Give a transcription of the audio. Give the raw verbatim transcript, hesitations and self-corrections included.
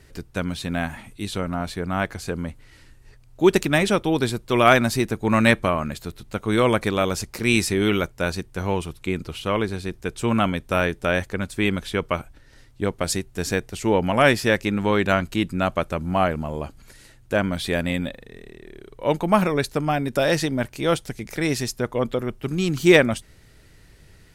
tämmöisinä isoina asioina aikaisemmin. Kuitenkin nämä isot uutiset tulee aina siitä, kun on epäonnistuttu, tai kun jollakin lailla se kriisi yllättää sitten housut kintussa. Oli se sitten tsunami tai, tai ehkä nyt viimeksi jopa, jopa sitten se, että suomalaisiakin voidaan kidnapata maailmalla. Tämmöisiä, niin onko mahdollista mainita esimerkki jostakin kriisistä, joka on torjuttu niin hienosti?